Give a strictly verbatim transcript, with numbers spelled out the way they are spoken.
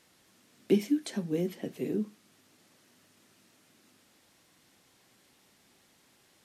Beth yw tywydd heddiw?